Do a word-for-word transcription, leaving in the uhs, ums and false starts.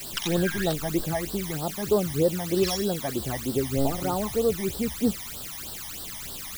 सोने की लंका दिखाई थी, यहाँ पे तो अंधेर नगरी वाली लंका दिखाई दी गई है। और रावण को तो देखिए किस